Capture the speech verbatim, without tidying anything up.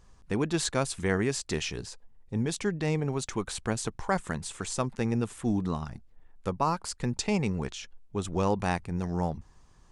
They would discuss various dishes, and Mister Damon was to express a preference for something in the food line, the box containing which was well back in the room.